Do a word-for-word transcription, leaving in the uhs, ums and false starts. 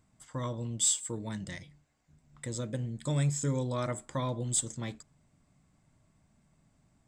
problems for one day. Because I've been going through a lot of problems with my